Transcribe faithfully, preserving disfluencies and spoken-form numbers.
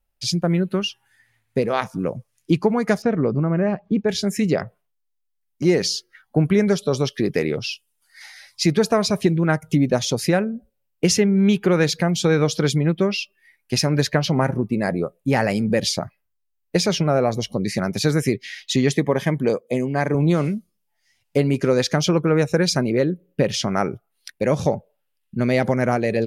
sesenta minutos, pero hazlo. ¿Y cómo hay que hacerlo? De una manera hiper sencilla. Y es cumpliendo estos dos criterios. Si tú estabas haciendo una actividad social, ese micro descanso de dos a tres minutos, que sea un descanso más rutinario y a la inversa. Esa es una de las dos condicionantes. Es decir, si yo estoy, por ejemplo, en una reunión, el microdescanso lo que lo voy a hacer es a nivel personal. Pero ojo, no me voy a poner a leer el